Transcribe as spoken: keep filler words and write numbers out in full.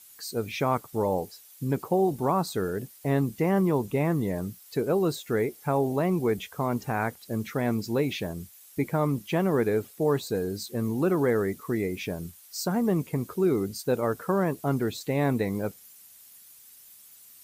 of Jacques Brault, Nicole Brossard, and Daniel Gagnon to illustrate how language contact and translation become generative forces in literary creation. Simon concludes that our current understanding of